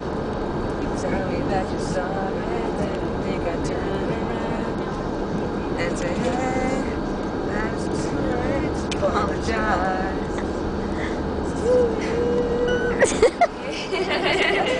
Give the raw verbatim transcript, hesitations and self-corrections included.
Tell me that you're sorry, then I think I turn around and say, hey, that's too late to apologize.